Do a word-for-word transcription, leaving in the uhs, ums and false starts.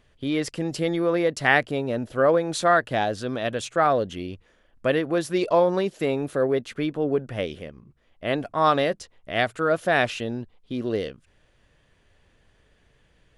He is continually attacking and throwing sarcasm at astrology, but it was the only thing for which people would pay him, and on it, after a fashion, he lived.